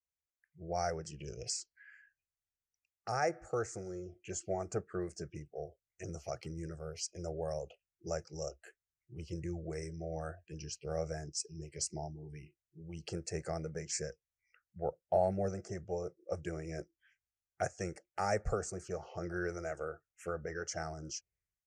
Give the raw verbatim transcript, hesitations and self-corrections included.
Why would you do this? I personally just want to prove to people in the fucking universe, in the world, like, look, we can do way more than just throw events and make a small movie. We can take on the big shit. We're all more than capable of doing it. I think I personally feel hungrier than ever for a bigger challenge.